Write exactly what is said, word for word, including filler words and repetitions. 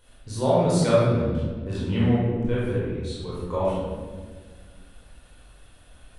As long as government has innumerable perfidies with gotten,